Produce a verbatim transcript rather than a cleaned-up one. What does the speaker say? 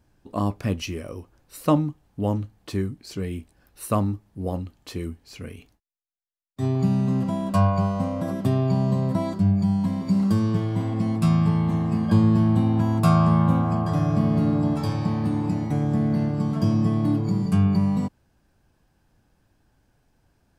arpeggio. Thumb, one, two, three. Thumb, one, two, three.